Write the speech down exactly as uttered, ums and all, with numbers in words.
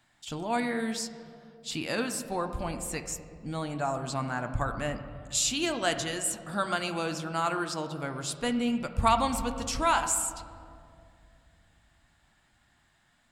To lawyers, she owes four point six million dollars on that apartment. She alleges her money woes are not a result of overspending, but problems with the trust.